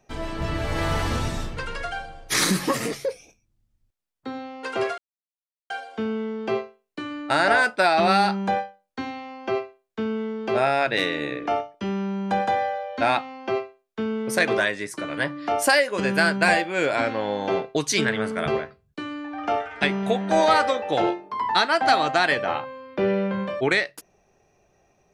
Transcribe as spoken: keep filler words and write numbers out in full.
あなたは誰だ。最後大事ですからね。最後でだ、だいぶ、あのー、オチになりますから、これ。はい、ここはどこ？あなたは誰だ？俺？